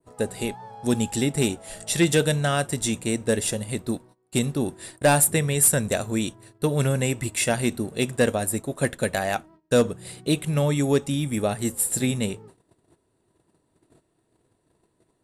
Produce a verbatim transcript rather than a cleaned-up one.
थे। वो निकले थे श्री जगन्नाथ जी के दर्शन हेतु, किंतु रास्ते में संध्या हुई तो उन्होंने भिक्षा हेतु एक दरवाजे को खटखटाया। तब एक नौ युवती विवाहित स्त्री ने